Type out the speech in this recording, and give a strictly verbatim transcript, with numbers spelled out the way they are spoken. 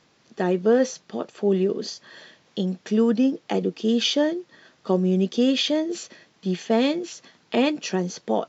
diverse portfolios including education, communications, defence and transport.